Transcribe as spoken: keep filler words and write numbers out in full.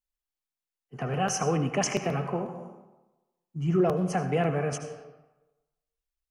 Eta beraz, hauen ikasketarako diru laguntzak behar beharrezko.